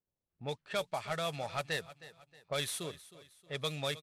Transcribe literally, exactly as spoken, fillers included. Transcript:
ମୁଖ୍ୟ ପାହାଡ଼ ମହାଦେବ, କୈସୁର ଏବଂ